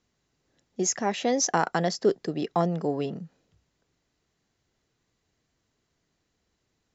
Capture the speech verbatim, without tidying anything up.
discussions are understood to be ongoing